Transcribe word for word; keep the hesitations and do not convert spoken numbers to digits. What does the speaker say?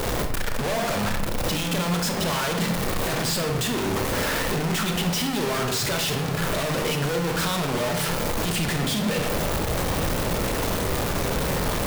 Welcome to Economics Applied, Episode two, in which we continue our discussion of a global commonwealth, if you can keep it.